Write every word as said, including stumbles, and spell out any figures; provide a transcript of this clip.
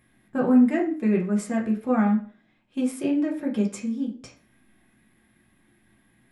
But when good food was set before him, he seemed to forget to eat.